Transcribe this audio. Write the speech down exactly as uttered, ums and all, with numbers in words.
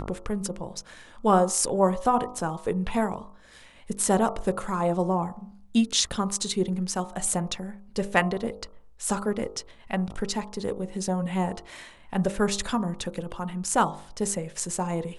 of principles, was, or thought itself, in peril. It set up the cry of alarm, each constituting himself a center, defended it, succored it, and protected it with his own head, and the first comer took it upon himself to save society.